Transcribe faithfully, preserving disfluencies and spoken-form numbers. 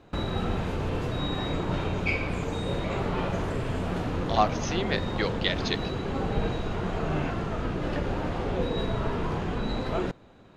R C mi? Yok, gerçek.